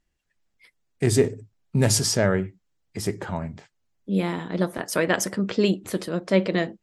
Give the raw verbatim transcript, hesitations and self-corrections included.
Is it necessary? Is it kind? Yeah, I love that. Sorry, that's a complete sort of, I've taken a